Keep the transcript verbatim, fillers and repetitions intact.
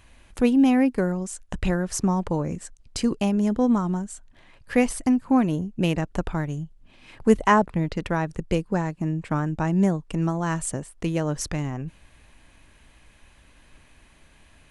Three merry girls, a pair of small boys, two amiable mammas, Chris and Corny made up the party, with Abner to drive the big wagon drawn by Milk and Molasses, the yellow span.